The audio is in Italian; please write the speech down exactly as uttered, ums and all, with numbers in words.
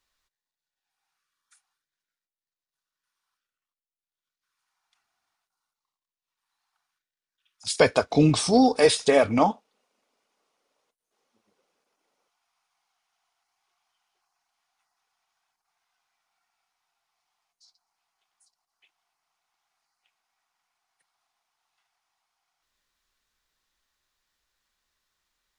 Aspetta, Kung Fu è esterno?